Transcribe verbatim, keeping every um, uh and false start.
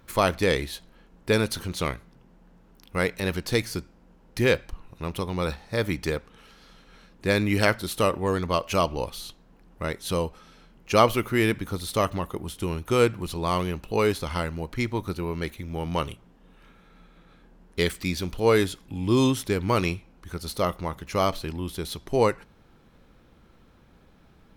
five days, then it's a concern, right? And if it takes a dip, and I'm talking about a heavy dip, then you have to start worrying about job loss, right? So jobs were created because the stock market was doing good, was allowing employers to hire more people because they were making more money. If these employers lose their money because the stock market drops, they lose their support,